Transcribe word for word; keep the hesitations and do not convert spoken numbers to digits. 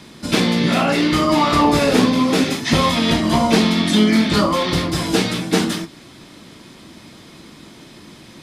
I know I will be coming home to you, darling.